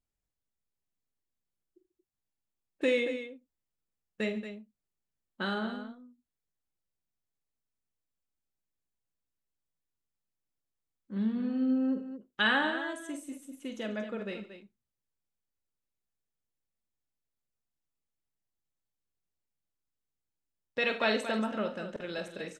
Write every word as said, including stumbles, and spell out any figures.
Sí, sí, sí. Ah, mm, ah, sí, sí, sí, sí, ya me acordé. Pero ¿cuál está más rota entre las tres?